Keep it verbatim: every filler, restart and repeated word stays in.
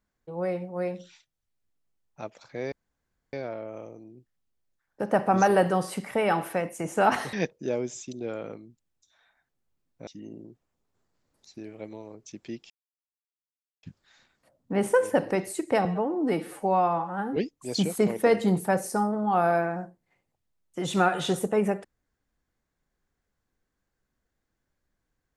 Oui, oui. Après, euh, Toi, t'as pas je mal sais- la dent sucrée, en fait, c'est ça? il y a aussi le qui, qui est vraiment typique. Mais ça, ça peut Et- être super bon des fois, hein? Oui, bien Si sûr, c'est quand fait d'une façon, euh, je ne sais pas exactement